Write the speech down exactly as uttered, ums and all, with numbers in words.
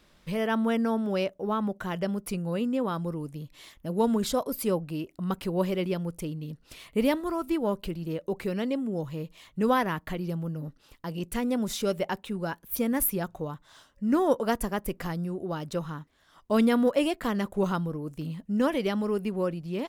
herera mwena ũmwe wa mũkanda mũting'oinĩ wa mũrũthi naguo mũico ũcio ũngĩ makĩwohereria mũtĩ-inĩ. Rĩrĩa mũrũthi wokĩrire ũkĩona nĩ muohe nĩ warakarire mũno agĩta nyamũ ciothe akiuga ciana ciakwa no gatagatĩ kanyu wa njoha. O nyamũ ĩgĩkana kuoha mũrũthi no rĩrĩa mũrũthi woririe